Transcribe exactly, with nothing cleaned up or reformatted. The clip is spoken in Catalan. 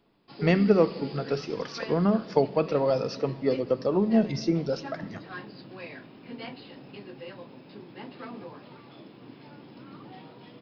Membre del Club Natació Barcelona, fou quatre vegades campió de Catalunya i cinc d'Espanya.